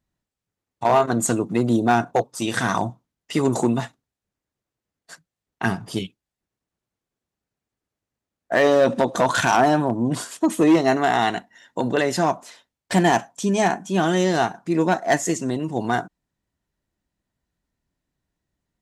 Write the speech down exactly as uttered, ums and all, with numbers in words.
เพราะว่ามันสรุปได้ดีมากปกสีขาวพี่คุณคุณปะอ่าโอเคเออปกขาวๆเนี่ยผมซื้ออย่างนั้นมาอ่านอ่ะผมก็เลยชอบขนาดที่เนี้ยที่เขาเลือกอ่ะพี่รู้ว่า assessment ผมอ่ะ